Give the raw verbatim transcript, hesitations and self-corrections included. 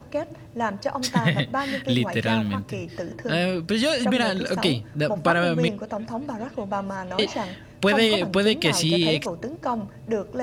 làm cho ông ta và bao nhân viên ngoại giao Hoa Kỳ tử thương. Uh, pero yo, mira, okay, một phát ngôn viên của Tổng thống Barack Obama nói rằng puede, puede que sí. Được